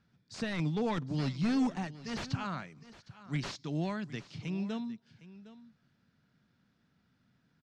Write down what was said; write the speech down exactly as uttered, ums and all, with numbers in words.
saying, Lord, will you at this time restore the kingdom?